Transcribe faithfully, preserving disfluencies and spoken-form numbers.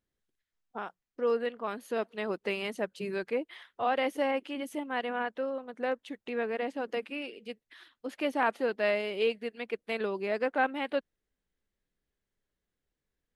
हाँ, pros and cons तो अपने होते ही हैं सब चीज़ों के। और ऐसा है कि जैसे हमारे वहाँ तो मतलब छुट्टी वगैरह ऐसा होता है कि जित उसके हिसाब से होता है, एक दिन में कितने लोग हैं, अगर कम है तो